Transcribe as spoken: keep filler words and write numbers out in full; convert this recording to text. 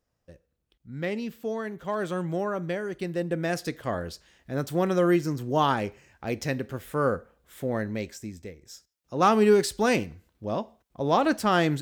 Many foreign cars are more American than domestic cars, and that's one of the reasons why I tend to prefer foreign makes these days. Allow me to explain. Well, a lot of times